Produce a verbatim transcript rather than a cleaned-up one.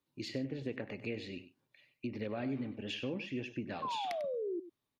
i centres de catequesi i treballen en presons i hospitals.